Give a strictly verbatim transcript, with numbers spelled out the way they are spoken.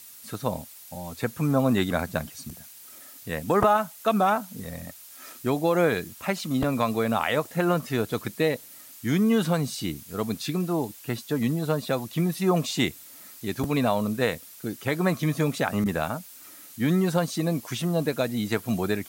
있어서 어, 제품명은 얘기를 하지 않겠습니다. 예, 뭘 봐? 깜봐. 예, 요거를 팔십이 년 광고에는 아역 탤런트였죠. 그때 윤유선 씨, 여러분 지금도 계시죠? 윤유선 씨하고 김수용 씨, 예, 두 분이 나오는데 그 개그맨 김수용 씨 아닙니다. 윤유선 씨는 구십 년대까지 이 제품 모델을